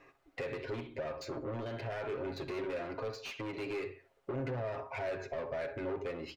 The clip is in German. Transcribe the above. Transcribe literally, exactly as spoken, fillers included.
Der Betrieb war zu unrentabel und zudem wären kostspielige Unterhaltsarbeiten notwendig